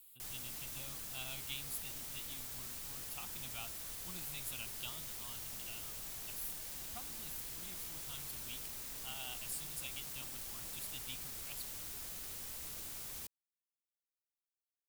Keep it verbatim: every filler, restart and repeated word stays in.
the, the Nintendo uh, games that, that you were, were talking about, one of the things that I've done on um, probably three or four times a week, uh, as soon as I get done with work, just to decompress